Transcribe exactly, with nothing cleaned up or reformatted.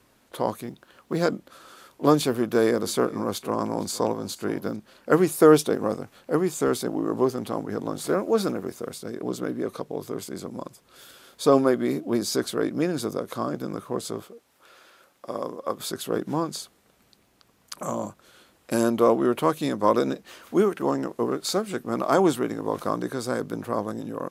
talking. We had lunch every day at a certain restaurant on Sullivan Street, and every Thursday, rather, every Thursday we were both in town, we had lunch there. It wasn't every Thursday. It was maybe a couple of Thursdays a month. So maybe we had six or eight meetings of that kind in the course of, uh, of six or eight months. Uh, and uh, we were talking about it, and we were going over subject matter. I was reading about Gandhi because I had been traveling in Europe.